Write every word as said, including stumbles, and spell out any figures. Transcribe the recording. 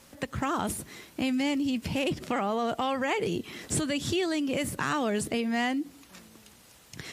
the cross. Amen. He paid for all already. So the healing is ours. Amen.